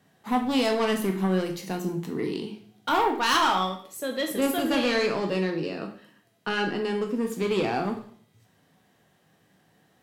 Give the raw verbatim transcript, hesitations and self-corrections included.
Probably, I want to say probably like two thousand three. Oh, wow. So this is This something... is a very old interview. Um, and then look at this video.